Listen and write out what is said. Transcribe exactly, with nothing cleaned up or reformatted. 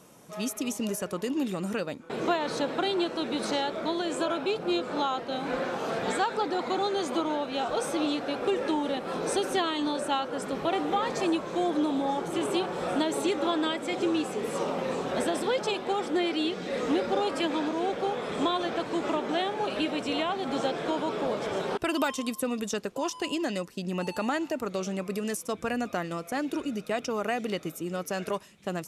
двісті вісімдесят один мільйон гривень. Перше, прийнято бюджет, коли з заробітною платою заклади охорони здоров'я, освіти, культури, соціального захисту передбачені в повному обсязі на всі дванадцять місяців. Зазвичай кожен рік ми протягом року мали таку проблему і виділяли додатково кошти. Передбачені в цьому бюджеті кошти і на необхідні медикаменти, продовження будівництва перинатального центру і дитячого реабілітаційного центру та на